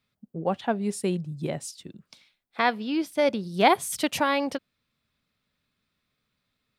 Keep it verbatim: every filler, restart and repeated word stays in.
What have you said yes to? Have you said yes to trying to